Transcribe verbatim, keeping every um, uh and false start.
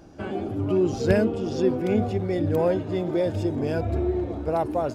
duzentos e vinte milhões de investimento para fazer